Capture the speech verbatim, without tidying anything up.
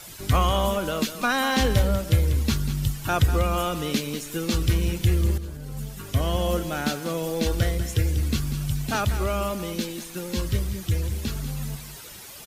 All of my loving I promise to give you. All my romancing I promise to give you.